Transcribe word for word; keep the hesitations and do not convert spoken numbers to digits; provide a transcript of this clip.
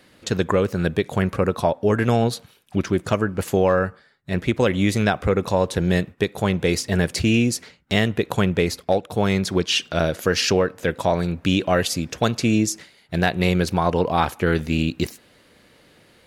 to the growth in the Bitcoin protocol ordinals, which we've covered before. And people are using that protocol to mint Bitcoin-based N F Ts and Bitcoin-based altcoins, which uh, for short, they're calling B R C twenties. And that name is modeled after the